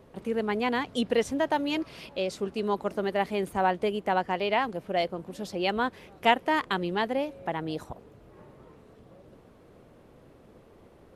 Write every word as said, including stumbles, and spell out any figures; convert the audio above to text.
A partir de mañana, y presenta también eh, su último cortometraje en Zabaltegui Tabacalera, aunque fuera de concurso, se llama Carta a mi madre para mi hijo.